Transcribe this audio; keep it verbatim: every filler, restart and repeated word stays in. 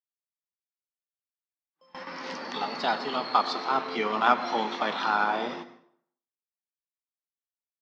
หลังจากที่เราปรับสภาพผิวนะครับโคมไฟท้าย